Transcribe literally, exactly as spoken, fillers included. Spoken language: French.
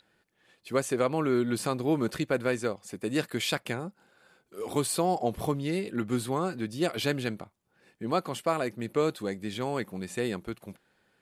Tu vois, c'est vraiment le, le syndrome TripAdvisor. C'est-à-dire que chacun ressent en premier le besoin de dire « j'aime, j'aime pas ». Mais moi, quand je parle avec mes potes ou avec des gens et qu'on essaye un peu de comprendre,